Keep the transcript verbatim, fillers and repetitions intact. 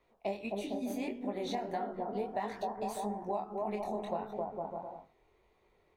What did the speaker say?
est utilisé pour les jardins, les parcs et son bois pour les trottoirs.